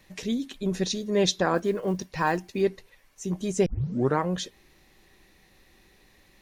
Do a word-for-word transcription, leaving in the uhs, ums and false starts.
Krieg in verschiedene Stadien unterteilt wird, sind diese orange.